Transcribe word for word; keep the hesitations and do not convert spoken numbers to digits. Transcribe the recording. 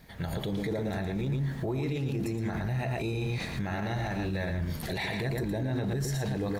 ناخدهم كده من على اليمين. ويرنج دي معناها ايه؟ معناها الحاجات اللي انا لابسها دلوقتي